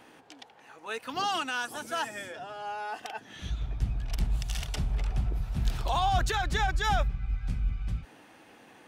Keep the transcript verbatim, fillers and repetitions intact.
Yeah, boy, come on, uh, that's us. Uh... Oh, Jeff, Jeff, Jeff!